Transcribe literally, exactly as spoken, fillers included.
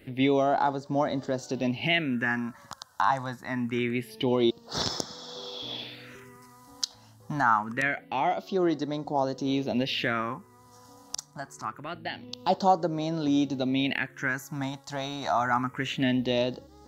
viewer. I was more interested in him than I was in Devi's story. Now, there are a few redeeming qualities in the show. Let's talk about them. I thought the main lead, the main actress, Maitreyi uh, Ramakrishnan did